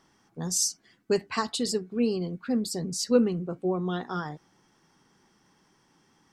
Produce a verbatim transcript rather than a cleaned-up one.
with patches of green and crimson swimming before my eyes.